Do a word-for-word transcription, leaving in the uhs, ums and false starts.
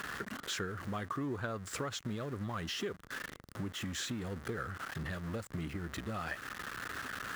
Sir, my crew have thrust me out of my ship, which you see out there, and have left me here to die.